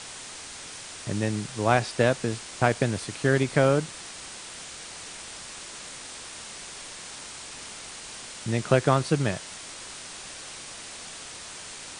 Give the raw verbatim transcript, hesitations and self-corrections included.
And then the last step is type in the security code. And then click on submit.